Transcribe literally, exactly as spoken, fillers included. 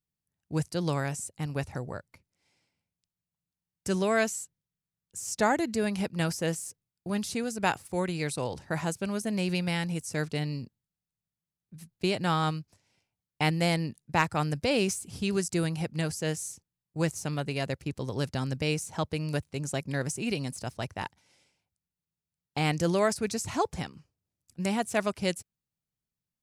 with Dolores and with her work. Dolores started doing hypnosis when she was about forty years old. Her husband was a Navy man. He'd served in Vietnam. And then back on the base, he was doing hypnosis with some of the other people that lived on the base, helping with things like nervous eating and stuff like that. And Dolores would just help him. And they had several kids.